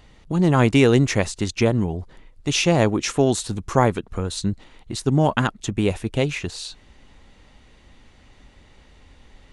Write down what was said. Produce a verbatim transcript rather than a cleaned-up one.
When an ideal interest is general, the share which falls to the private person is the more apt to be efficacious.